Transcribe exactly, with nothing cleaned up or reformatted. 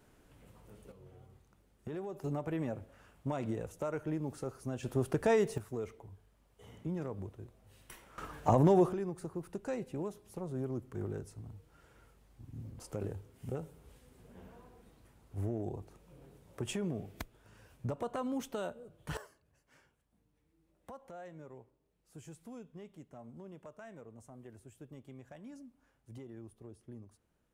Или вот, например, магия. В старых Linux, значит, вы втыкаете флешку и не работает. А в новых Linux вы втыкаете, и у вас сразу ярлык появляется на столе. Да? Вот. Почему? Да потому что по таймеру существует некий там, ну не по таймеру, на самом деле, существует некий механизм в дереве устройств Linux,